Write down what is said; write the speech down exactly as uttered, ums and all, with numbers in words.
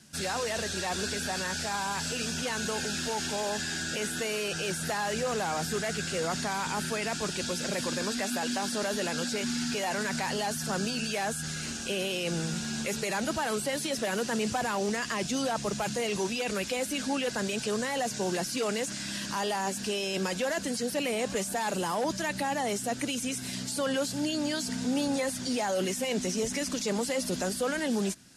Ya voy a retirarlo, que están acá limpiando un poco este estadio, la basura que quedó acá afuera, porque pues recordemos que hasta altas horas de la noche quedaron acá las familias eh, esperando para un censo y esperando también para una ayuda por parte del gobierno. Hay que decir, Julio, también que una de las poblaciones a las que mayor atención se le debe prestar, la otra cara de esta crisis, son los niños, niñas y adolescentes. Y es que escuchemos esto, tan solo en el municipio